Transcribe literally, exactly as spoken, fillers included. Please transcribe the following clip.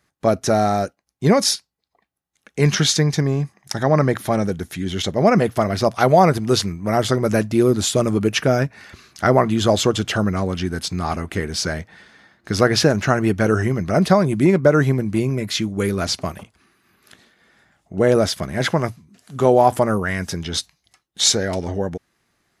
But, uh, you know what's interesting to me? Like, I want to make fun of the diffuser stuff. I want to make fun of myself. I wanted to, listen, when I was talking about that dealer, the son of a bitch guy, I wanted to use all sorts of terminology that's not okay to say. Because like I said, I'm trying to be a better human. But I'm telling you, being a better human being makes you way less funny. Way less funny. I just want to go off on a rant and just say all the horrible